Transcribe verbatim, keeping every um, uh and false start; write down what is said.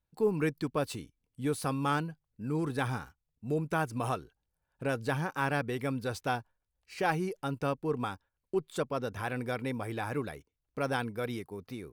को मृत्युपछि यो सम्मान नुरजहाँ, मुमताज महल र जहाँआरा बेगम जस्ता शाही अन्तःपुरमा उच्च पद धारण गर्ने महिलाहरूलाई प्रदान गरिएको थियो।